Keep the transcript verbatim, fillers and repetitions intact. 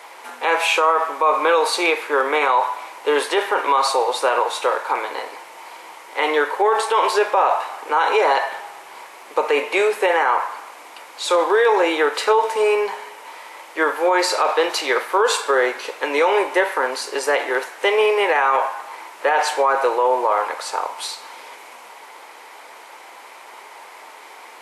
F sharp above middle C if you're a male, there's different muscles that'll start coming in. And your chords don't zip up, not yet, but they do thin out. So really you're tilting your voice up into your first bridge, and the only difference is that you're thinning it out. That's why the low larynx helps.